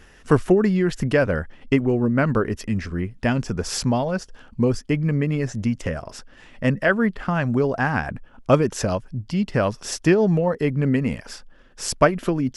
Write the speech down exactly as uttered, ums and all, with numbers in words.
For forty years together, it will remember its injury down to the smallest, most ignominious details, and every time will add, of itself, details still more ignominious, spitefully